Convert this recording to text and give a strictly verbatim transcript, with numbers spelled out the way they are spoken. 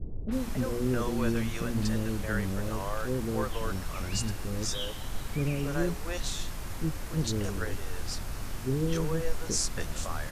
I don't know whether you intend to marry Bernard or Lord Coniston, he said, but I wish, whichever it is, joy of the Spitfire.